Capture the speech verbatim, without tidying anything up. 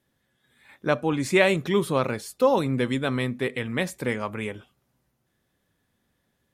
La policía incluso arrestó indebidamente el Mestre Gabriel.